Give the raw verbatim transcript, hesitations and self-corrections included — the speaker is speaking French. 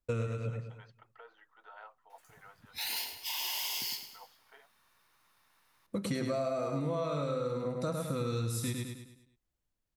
Euh, Ça laisse peu de place du coup derrière pour un peu les loisirs et tout. Mais on se fait. ok, bah moi, euh, mon taf, euh, c'est